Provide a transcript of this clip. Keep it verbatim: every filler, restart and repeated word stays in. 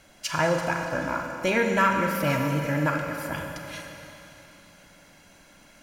child back or not. They're not your family. They're not your friend.